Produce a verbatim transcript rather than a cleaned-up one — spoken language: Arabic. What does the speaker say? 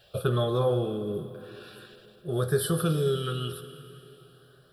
في الموضوع و... وتشوف ال...